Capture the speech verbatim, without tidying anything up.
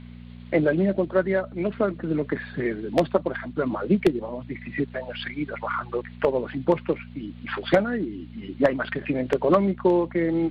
en la línea contraria, no solamente de lo que se demuestra, por ejemplo, en Madrid, que llevamos diecisiete años seguidos bajando todos los impuestos y, y funciona, y, y hay más crecimiento económico que en,